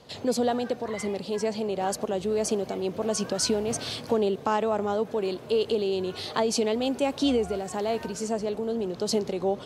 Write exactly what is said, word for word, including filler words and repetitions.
no solamente por las emergencias generadas por la lluvia, sino también por las situaciones con el paro armado por el E L N. Adicionalmente, aquí desde la sala de crisis hace algunos minutos se entregó